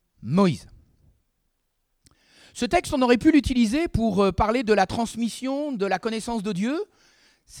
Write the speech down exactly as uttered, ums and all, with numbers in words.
Moïse. Ce texte, on aurait pu l'utiliser pour parler de la transmission de la connaissance de Dieu.